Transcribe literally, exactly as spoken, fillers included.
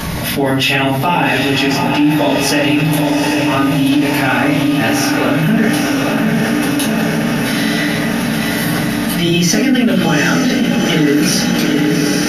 For channel five, which is the default setting on the Akai S eleven hundred. The second thing to point out is